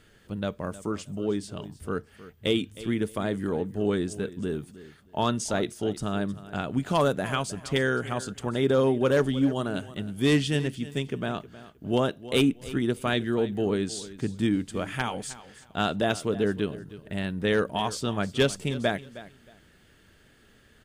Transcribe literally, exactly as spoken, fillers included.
opened up our first boys' home for eight three to five-year-old boys that live on-site full-time. Uh, we call that the House of Terror, House of Tornado, whatever you want to envision. If you think about what eight three to five-year-old boys could do to a house, uh, that's what they're doing. And they're awesome. I just came back